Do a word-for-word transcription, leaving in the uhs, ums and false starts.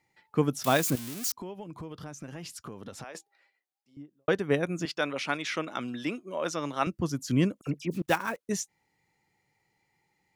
Kurve zwei ist eine Linkskurve und Kurve drei ist eine Rechtskurve. Das heißt, die Leute werden sich dann wahrscheinlich schon am linken äußeren Rand positionieren und eben da ist